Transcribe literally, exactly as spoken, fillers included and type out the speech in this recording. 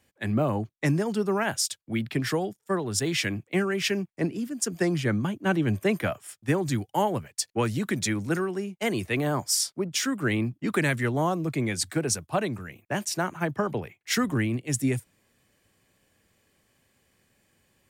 and mow, and they'll do the rest. Weed control, fertilization, aeration, and even some things you might not even think of. They'll do all of it, while you can do literally anything else. With TruGreen, you can have your lawn looking as good as a putting green. That's not hyperbole. TruGreen is the